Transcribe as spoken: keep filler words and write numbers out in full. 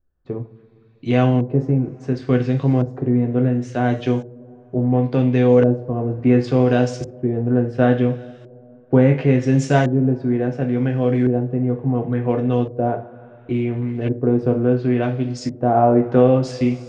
Yo. Y aunque se se esfuercen como escribiendo el ensayo un montón de horas, pongamos diez horas escribiendo el ensayo, puede que ese ensayo les hubiera salido mejor y hubieran tenido como mejor nota, y, mm, el profesor los hubiera felicitado y todo, sí.